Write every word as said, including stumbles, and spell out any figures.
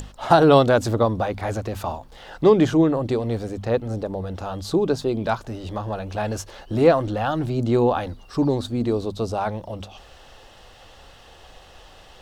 Hallo und herzlich willkommen bei Kaiser T V. Nun, die Schulen und die Universitäten sind ja momentan zu, deswegen dachte ich, ich mache mal ein kleines Lehr- und Lernvideo, ein Schulungsvideo sozusagen, und